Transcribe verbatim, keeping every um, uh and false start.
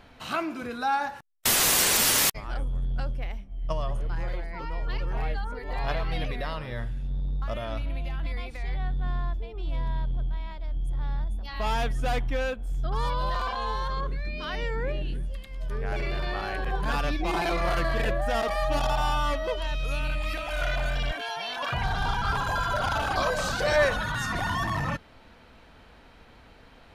Alhamdulillah. Oh, okay. Hello. I don't mean to be down here. But, uh, I don't mean to be down here either. I should have uh, maybe uh, put my items uh, somewhere. Five seconds. Oh, no. Three. Got it. Not a firework. It's a bomb. Oh shit.